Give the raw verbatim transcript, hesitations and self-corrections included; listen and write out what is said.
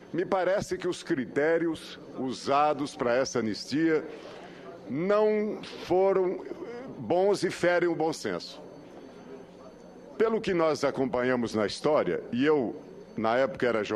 Me parece que os critérios usados para essa anistia não foram bons e ferem o bom senso. Pelo que nós acompanhamos na história, e eu, na época, era